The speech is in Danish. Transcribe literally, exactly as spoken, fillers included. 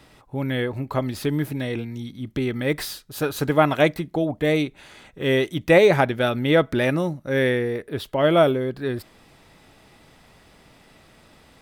Hun, øh, hun kom i semifinalen i, i B M X, så, så det var en rigtig god dag. Øh, I dag har det været mere blandet. Øh, spoiler alert. Øh,